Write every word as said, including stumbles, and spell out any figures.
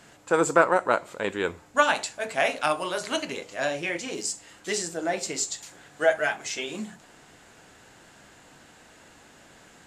Tell us about RatRat, Adrian. Right, okay, uh, well let's look at it. Uh, here it is. This is the latest RatRat machine.